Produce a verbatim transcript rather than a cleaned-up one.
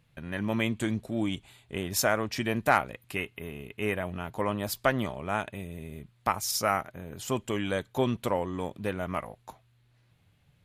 nel momento in cui eh, il Sahara occidentale, che eh, era una colonia spagnola, eh, passa eh, sotto il controllo del Marocco.